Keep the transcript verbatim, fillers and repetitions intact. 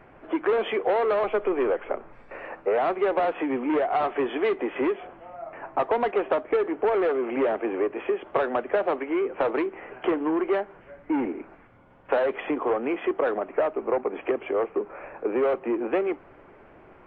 κυκλώσει όλα όσα του δίδαξαν. Εάν διαβάσει βιβλία αμφισβήτησης, ακόμα και στα πιο επιπόλαια βιβλία αμφισβήτησης, πραγματικά θα, βγει, θα βρει καινούρια ύλη. Θα εξυγχρονίσει πραγματικά τον τρόπο της σκέψεώς του, διότι δεν υπάρχει